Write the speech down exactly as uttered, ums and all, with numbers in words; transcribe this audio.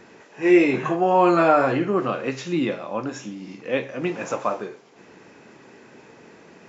hey come on lah you know or not actually ah honestly I I mean as a father